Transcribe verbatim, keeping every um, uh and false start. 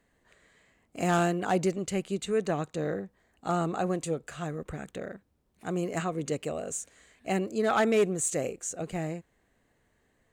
And I didn't take you to a doctor. Um, I went to a chiropractor. I mean, how ridiculous. And, you know, I made mistakes, okay?